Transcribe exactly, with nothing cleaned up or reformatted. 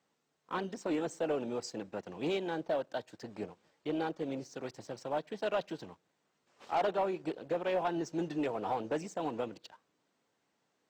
አንድ ሰው የመሰለውን የሚወስንበት ነው ይሄ እናንተ ያወጣችሁት ህግ ነው የናንተ ሚኒስትሮች ተሰብስባችሁ የሰራችሁት ነው አረጋዊ ገብረ ዮሐንስ ምንድነው የሆነ አሁን በዚህ ሰሞን በምርጫ